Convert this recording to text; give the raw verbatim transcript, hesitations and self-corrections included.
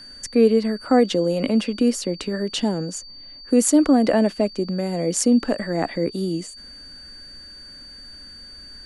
greeted her cordially and introduced her to her chums, whose simple and unaffected manner soon put her at her ease.